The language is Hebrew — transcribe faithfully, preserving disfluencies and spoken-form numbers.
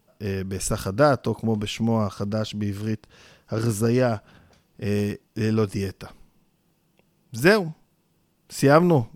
בהיסח הדעת, או כמו בשמו החדש בעברית, הרזיה ללא דיאטה. זהו, סיימנו.